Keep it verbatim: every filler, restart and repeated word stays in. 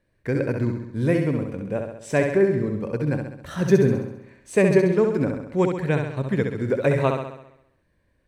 cycle ꯑꯗꯨ ꯂꯩꯕ ꯃꯇꯝꯗ ꯁꯥꯏꯀꯜ ꯌꯣꯟꯕ ꯑꯗꯨꯅ ꯊꯥꯖꯗꯅ ꯁꯦꯟꯖꯪ ꯂꯧꯗꯅ ꯄꯣꯠ ꯈꯔ ꯍꯥꯞꯄꯤꯔꯛꯄꯗꯨꯗ ꯑꯩꯍꯥꯛ